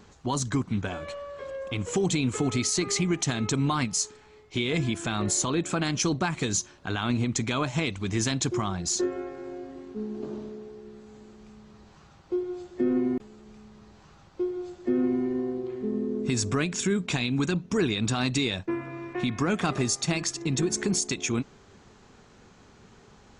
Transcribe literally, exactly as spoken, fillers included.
was Gutenberg. In fourteen forty-six, he returned to Mainz. Here he found solid financial backers, allowing him to go ahead with his enterprise. His breakthrough came with a brilliant idea. He broke up his text into its constituent